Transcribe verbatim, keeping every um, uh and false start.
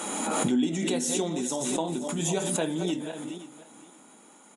de l'éducation des enfants de plusieurs familles.